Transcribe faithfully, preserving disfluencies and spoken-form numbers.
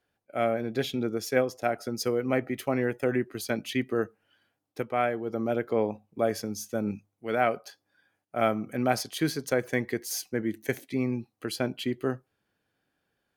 uh, in addition to the sales tax. And so it might be twenty or thirty percent cheaper to buy with a medical license than without. Um, in Massachusetts, I think it's maybe fifteen percent cheaper.